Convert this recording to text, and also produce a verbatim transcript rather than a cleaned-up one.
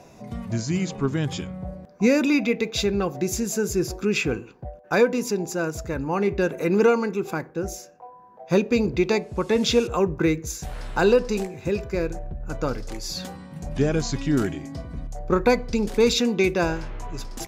Disease prevention. Early detection of diseases is crucial. IoT sensors can monitor environmental factors, helping detect potential outbreaks, alerting healthcare authorities. Data security. Protecting patient data is